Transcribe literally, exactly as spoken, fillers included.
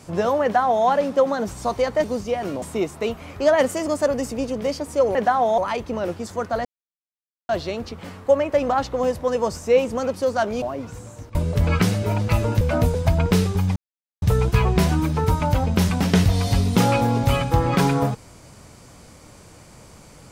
Não, é da hora, então, mano, só tem até os dias no sexta, hein? E galera, se vocês gostaram desse vídeo, deixa seu é da hora, like, mano, que isso fortalece a gente. Comenta aí embaixo que eu vou responder vocês, manda pros seus amigos.